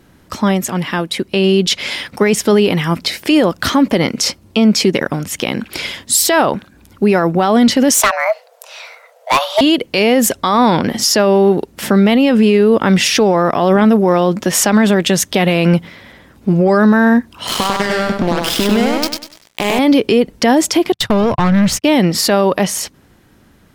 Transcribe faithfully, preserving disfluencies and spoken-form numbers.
clients on how to age gracefully and how to feel confident into their own skin. So we are well into the summer. The heat is on. So for many of you, I'm sure all around the world, the summers are just getting warmer, hotter, more humid, and it does take a toll on our skin. So especially